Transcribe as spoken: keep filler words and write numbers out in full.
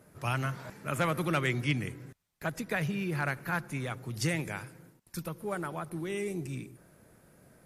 Hapana, nasema tu kuna wengine. Katika hii harakati ya kujenga, tutakuwa na watu wengi